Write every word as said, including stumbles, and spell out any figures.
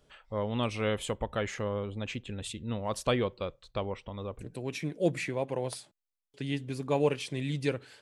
У нас же все пока еще значительно, ну, отстает от того, что на Западе. Это очень общий вопрос. Есть безоговорочный лидер